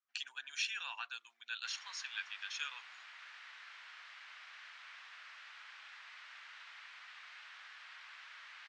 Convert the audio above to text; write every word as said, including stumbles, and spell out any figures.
يمكن أن يشير عدد من الأشخاص الذين شاركوا.